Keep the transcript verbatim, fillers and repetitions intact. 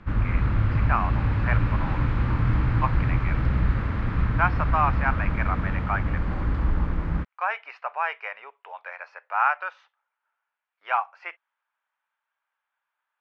Sitä on ollut helppo noudattaa. Pakkinen kerta. Tässä taas jälleen kerran meille kaikille muuttuu. Kaikista vaikein juttu on tehdä se päätös. Ja sit